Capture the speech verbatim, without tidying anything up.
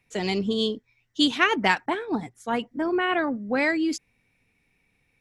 and he he had that balance. Like, no matter where you